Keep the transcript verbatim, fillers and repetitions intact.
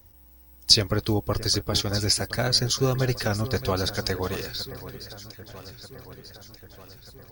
Siempre tuvo participaciones destacadas en sudamericanos de todas las categorías.